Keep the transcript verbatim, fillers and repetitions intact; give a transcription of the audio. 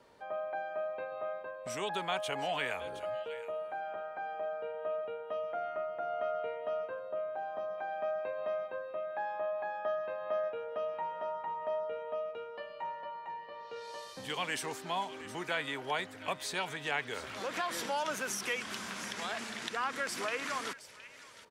Jour de match à Montréal. Durant l'échauffement, Budaj et White observent Jagr. Look how small is his skate. What? Jagr's laid on the...